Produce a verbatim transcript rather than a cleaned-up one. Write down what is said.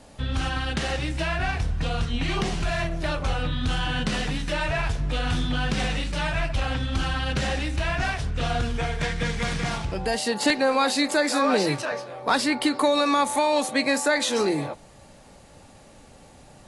My daddy's got a gun, you better run. My daddy's got a gun, my daddy's got a gun, my daddy's got a gun. If that shit chick, then why she texting me? Why she keep calling my phone, speaking sexually?